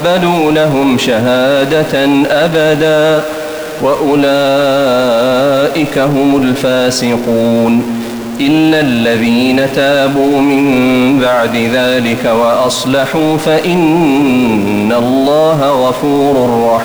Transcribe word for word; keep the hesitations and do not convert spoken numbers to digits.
يقبلونهم شهادة أبدا وأولئك هم الفاسقون إلا الذين تابوا من بعد ذلك وأصلحوا فإن الله غفور رحيم.